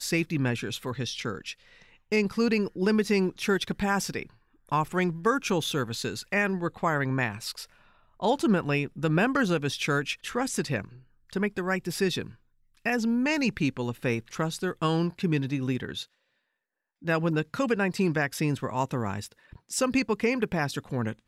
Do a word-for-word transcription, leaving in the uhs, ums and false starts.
safety measures for his church, including limiting church capacity, offering virtual services, and requiring masks. Ultimately, the members of his church trusted him to make the right decision, as many people of faith trust their own community leaders. Now, when the COVID nineteen vaccines were authorized, some people came to Pastor Cornett